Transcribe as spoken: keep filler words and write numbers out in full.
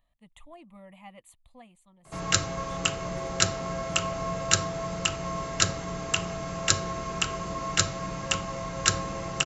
The toy bird had its place on a